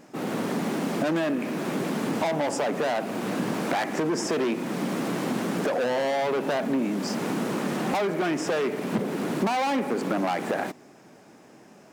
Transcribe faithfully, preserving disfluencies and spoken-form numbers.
And then, almost like that, back to the city, to all that that means. I was going to say, my life has been like that.